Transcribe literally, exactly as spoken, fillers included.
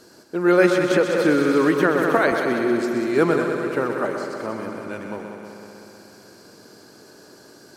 In relationship to the return of Christ, we use the imminent return of Christ is coming at any moment.